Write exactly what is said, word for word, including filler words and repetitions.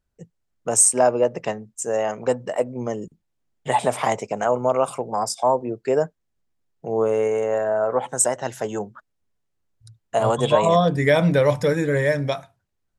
بس لا بجد كانت يعني بجد اجمل رحله في حياتي. كان اول مره اخرج مع اصحابي وكده، ورحنا ساعتها الفيوم، آه، وادي الريان. اه دي جامده، رحت وادي الريان بقى.